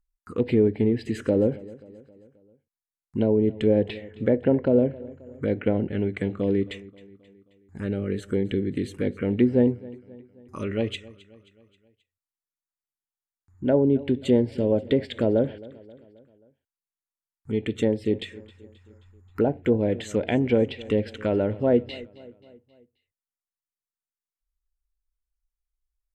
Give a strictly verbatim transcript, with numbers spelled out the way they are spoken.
Okay, we can use this color. Now we need to add background color, background, and we can call it, and our is going to be this background design. All right. Now we need to change our text color. We need to change it black to white, so Android text color white.